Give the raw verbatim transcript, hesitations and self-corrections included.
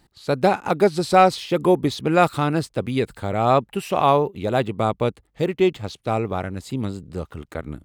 سدہَ اگست زٕساس شے گوٚو بسم اللہ خانَس طبیعت خراب تہٕ سُہ آو یلاجہِ باپتھ ہیریٹیج ہسپتال وارانسی منٛز دٲخٕل کرنہٕ۔